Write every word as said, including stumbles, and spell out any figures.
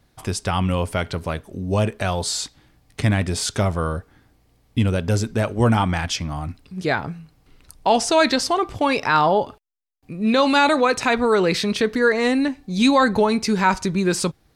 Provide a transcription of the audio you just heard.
this domino effect of like, what else can I discover, you know, that doesn't, that we're not matching on. Yeah. Also, I just want to point out, no matter what type of relationship you're in, you are going to have to be the support